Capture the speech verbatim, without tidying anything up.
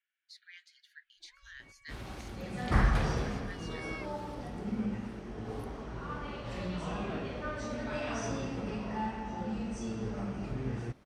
Granted for each class that